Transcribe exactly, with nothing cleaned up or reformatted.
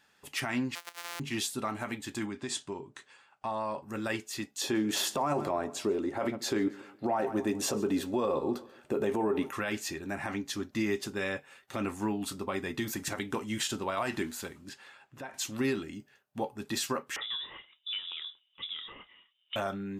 changes that I'm having to do with this book are related to style guides, really, having to write within somebody's world that they've already created and then having to adhere to their kind of rules and the way they do things, having got used to the way I do things. That's really what the disruption um,